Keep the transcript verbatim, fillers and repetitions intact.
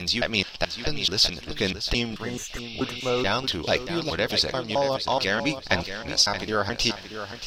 you, I mean, that you can listen, you can steam mode down to like whatever second you all all guarantee and happy your hunty.